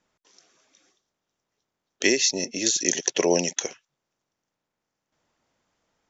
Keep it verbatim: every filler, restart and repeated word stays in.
песня из электроника